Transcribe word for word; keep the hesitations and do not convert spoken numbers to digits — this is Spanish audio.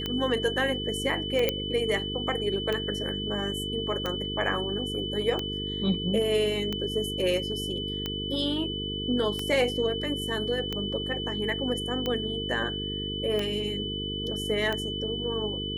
un momento tan especial que la idea es compartirlo con las personas más importantes para uno, siento yo. Uh-huh. Eh, entonces, eso sí. Y no sé, estuve pensando de pronto Cartagena como es tan bonita, eh, no sé, así como